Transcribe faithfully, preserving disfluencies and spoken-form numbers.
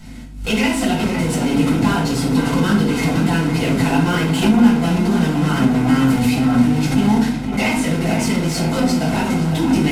E grazie alla presenza degli equipaggi sotto il comando del capitano Piero Calamai, che non abbandona mai la nave fino all'ultimo, grazie all'operazione di soccorso da parte di tutti i